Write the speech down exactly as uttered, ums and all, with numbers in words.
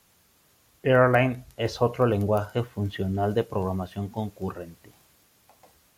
Erlang es otro lenguaje funcional de programación concurrente.